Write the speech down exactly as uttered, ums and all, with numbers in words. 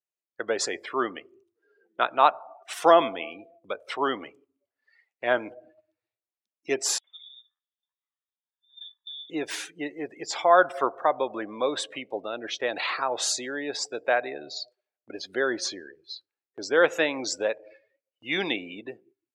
Everybody say, through me. Not, not from me, but through me. And it's if it, it's hard for probably most people to understand how serious that that is, but it's very serious. Because there are things that you need